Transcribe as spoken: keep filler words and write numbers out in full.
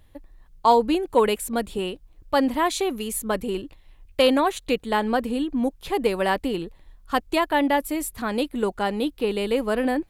Aubin कोडेक्समध्ये पंधराशे वीस मधील टेनॉश्टिट्लानमधील मुख्य देवळातील हत्याकांडाचे स्थानिक लोकांनी केलेले वर्णन